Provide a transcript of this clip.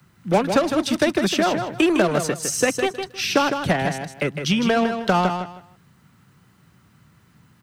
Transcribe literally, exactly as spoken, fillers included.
Want to tell us what you think of the show? Email us at second shot cast at gmail dot com.